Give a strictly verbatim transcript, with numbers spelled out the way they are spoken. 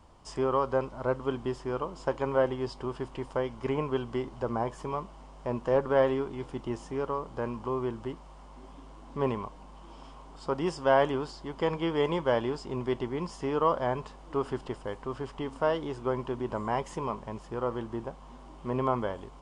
zero, then red will be zero, second value is two hundred fifty-five, green will be the maximum, and third value, if it is zero, then blue will be minimum. So these values, you can give any values in between zero and two hundred fifty-five. two hundred fifty-five is going to be the maximum and zero will be the minimum value.